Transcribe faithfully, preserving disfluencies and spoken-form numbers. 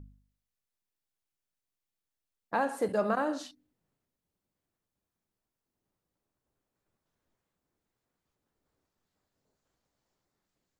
Ah, c'est dommage.